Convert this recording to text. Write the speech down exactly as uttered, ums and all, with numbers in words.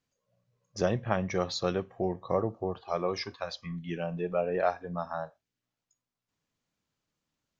زنی پنجاه ساله پرکار و پرتلاش و تصمیم گیرنده برای اهل محل